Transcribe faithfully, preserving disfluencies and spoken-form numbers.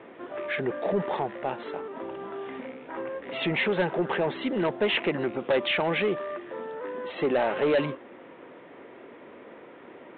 Je ne comprends pas ça. C'est une chose incompréhensible, n'empêche qu'elle ne peut pas être changée. C'est la réalité.